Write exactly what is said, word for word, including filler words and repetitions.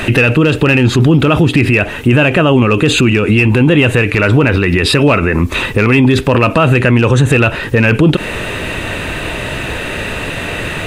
Literatura es poner en su punto la justicia y dar a cada uno lo que es suyo y entender y hacer que las buenas leyes se guarden. El brindis por la paz de Camilo José Cela en el punto...